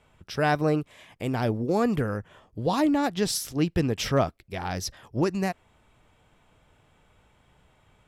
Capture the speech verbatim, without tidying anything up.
traveling, and I wonder, why not just sleep in the truck, guys? Wouldn't that